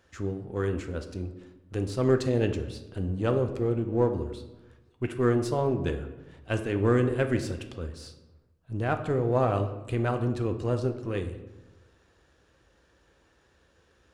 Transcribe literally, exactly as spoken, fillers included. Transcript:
or interesting than summer tanagers and yellow-throated warblers, which were in song there, as they were in every such place, and after a while came out into a pleasant glade.